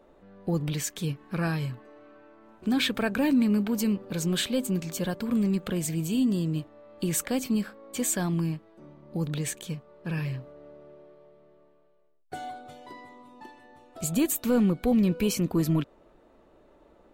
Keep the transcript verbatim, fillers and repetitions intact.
Отблески рая. В нашей программе мы будем размышлять над литературными произведениями и искать в них те самые отблески рая. С детства мы помним песенку из мультфильма